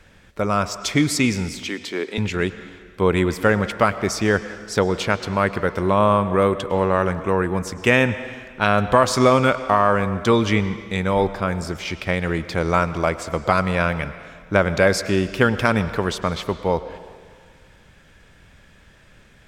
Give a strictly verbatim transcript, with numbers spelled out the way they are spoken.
the last two seasons due to injury, but he was very much back this year. So we'll chat to Mike about the long road to All-Ireland glory once again. And Barcelona are indulging in all kinds of chicanery to land the likes of Aubameyang and Lewandowski. Kieran Canning covers Spanish football.